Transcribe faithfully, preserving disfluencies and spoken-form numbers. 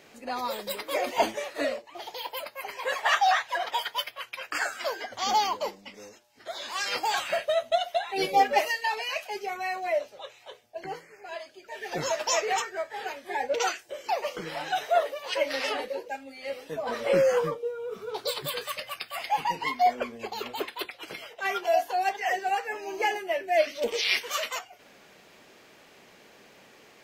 Gravando. Y por vez en la vida que yo veo eso. Esos mariquitas de la porquería me lo arrancaron. Ay, no, esto está muy hermoso. Ay, no, eso va a ser mundial en el Facebook.